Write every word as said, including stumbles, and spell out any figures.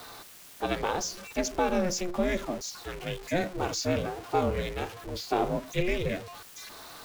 Además, es padre de cinco hijos: Enrique, Marcela, Paulina, Gustavo y Lilia.